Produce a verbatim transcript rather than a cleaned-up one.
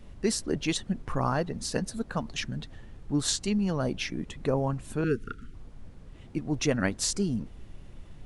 This legitimate pride and sense of accomplishment will stimulate you to go on further. It will generate steam.